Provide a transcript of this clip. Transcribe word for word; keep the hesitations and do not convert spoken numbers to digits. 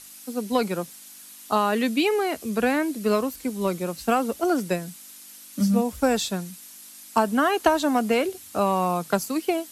Что за блогеров? А, любимый бренд белорусских блогеров. Сразу эл эс дэ. Slow Fashion. Одна и та же модель э, косухи